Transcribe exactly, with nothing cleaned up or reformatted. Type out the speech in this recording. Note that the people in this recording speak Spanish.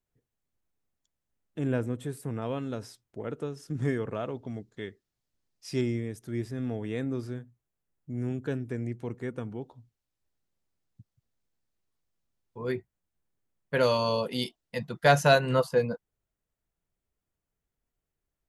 En las noches sonaban las puertas medio raro, como que si estuviesen moviéndose. Nunca entendí por qué tampoco. Uy, pero y en tu casa no sé, no-